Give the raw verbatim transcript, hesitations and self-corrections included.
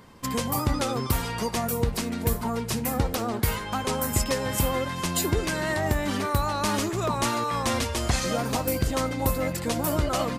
Կմանամ, քո կարոտին որքան չիմանամ, առանց քեզ օր չունենամ, Լար հավիտյան մոտդ կմանամ,